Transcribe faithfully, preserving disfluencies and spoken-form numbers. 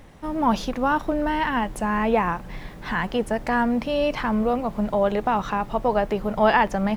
หมอคิดว่าคุณแม่อาจจะอยากหากิจกรรมที่ทำร่วมกับคุณโอ๊ตหรือเปล่าคะเพราะปกติคุณโอ๊ตอาจจะไม่